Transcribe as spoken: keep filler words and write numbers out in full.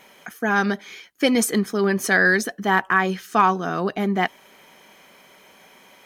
from fitness influencers that I follow and that